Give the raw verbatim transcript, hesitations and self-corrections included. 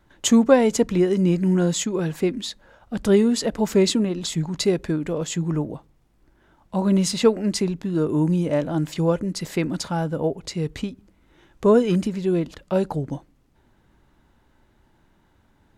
TUBA er etableret i nitten syvoghalvfems og drives af professionelle psykoterapeuter og psykologer. Organisationen tilbyder unge i alderen fjorten til femogtredive år terapi, både individuelt og i grupper.